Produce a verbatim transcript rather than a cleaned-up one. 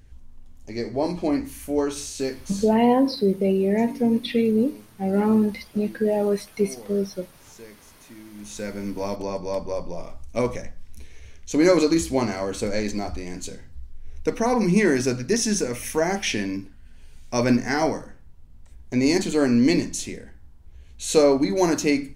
I get one point four six. Compliance with the Euratom Treaty around nuclear waste disposal. six two seven, blah, blah, blah, blah, blah. Okay. So we know it was at least one hour, so A is not the answer. The problem here is that this is a fraction of an hour, and the answers are in minutes here. So we want to take